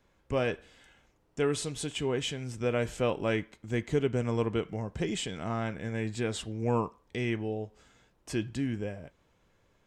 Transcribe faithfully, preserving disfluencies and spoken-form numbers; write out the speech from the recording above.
but there were some situations that I felt like they could have been a little bit more patient on, and they just weren't able to do that.